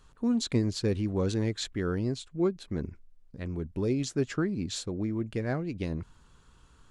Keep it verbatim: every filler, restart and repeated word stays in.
Coonskin said he was an experienced woodsman and would blaze the trees so we would get out again.